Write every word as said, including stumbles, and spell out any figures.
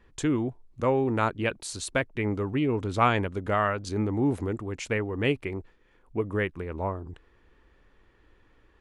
Two, though not yet suspecting the real design of the guards in the movement which they were making, were greatly alarmed.